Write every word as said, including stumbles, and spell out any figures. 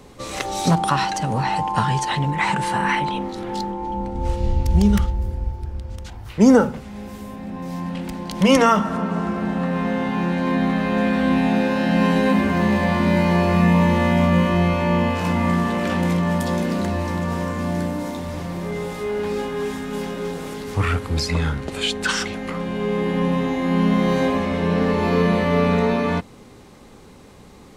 ما بقى حتى واحد باغي يطحن من الحرفة حليم. مينا مينا مينا ورك مزيان فاش تخلق.